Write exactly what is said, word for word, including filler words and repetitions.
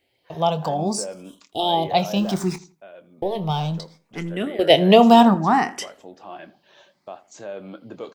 A lot of And goals, um, I and I I think if we left um, goal in my mind job and just over a know year that ago no to matter go into what full time. But um, the book